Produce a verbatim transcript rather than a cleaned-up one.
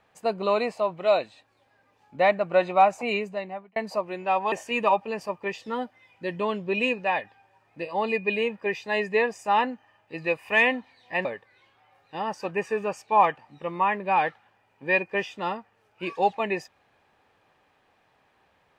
It's the glories of Braj, that the Brajvasis, the inhabitants of Vrindavan, see the opulence of Krishna. They don't believe that. They only believe Krishna is their son, is their friend and Lord. Uh, so this is the spot, Brahmand Ghat, where Krishna, he opened his